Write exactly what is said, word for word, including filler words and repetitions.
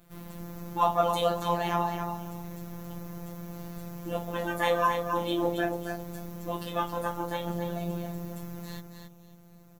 บอกความจริงเขาแล้วนกมันใจวายวันนี้มุกมันมุกคิดว่าเขาตั้งใจมันใจเลย